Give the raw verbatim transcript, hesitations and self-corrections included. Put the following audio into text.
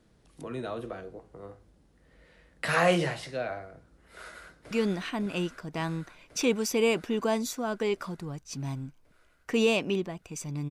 멀리 나오지 말고. 어. 가 이 자식아. 균 한 에이커당 칠 부셀에 불과한 수확을 거두었지만 그의 밀밭에서는